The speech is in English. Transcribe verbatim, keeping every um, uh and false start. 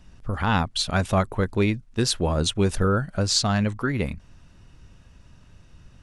Perhaps, I thought quickly, this was, with her, a sign of greeting.